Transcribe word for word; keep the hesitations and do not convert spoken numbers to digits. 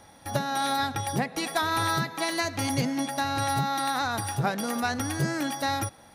ಘಟಿಕಾ ಚಲದಿ ನಿಂತ ಹನುಮಂತ